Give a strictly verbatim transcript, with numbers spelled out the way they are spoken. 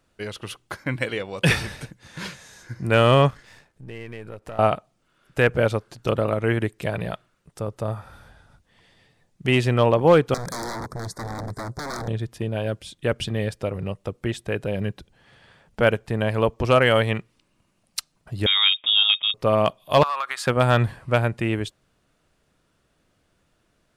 joskus neljä vuotta sitten. No, niin, niin tota, T P S otti todella ryhdikkään ja tota, viisi nolla voiton, niin sitten siinä Jäps, Jäpsin ei edes tarvinnut ottaa pisteitä ja nyt päädyttiin näihin loppusarjoihin. Ja tota, alallakin se vähän, vähän tiivistyi.